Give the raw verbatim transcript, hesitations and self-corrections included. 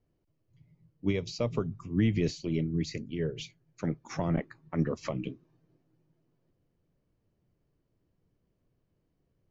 We have suffered grievously in recent years from chronic underfunding.